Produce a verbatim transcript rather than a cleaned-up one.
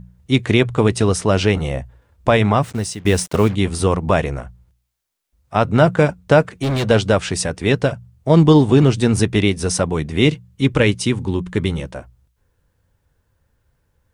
и крепкого телосложения, поймав на себе строгий взор барина. Однако, так и не дождавшись ответа, он был вынужден запереть за собой дверь и пройти вглубь кабинета.